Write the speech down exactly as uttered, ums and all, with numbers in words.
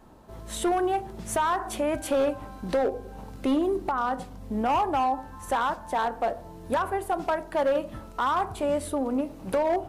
शून्य सात छः छः दो तीन पाँच नौ नौ सात चार पर या फिर संपर्क करें आठ छः शून्य दो